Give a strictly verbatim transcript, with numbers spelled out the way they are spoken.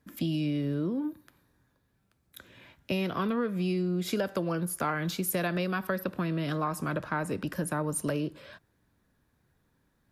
review. And on the review, she left a one star and she said, I made my first appointment and lost my deposit because I was late.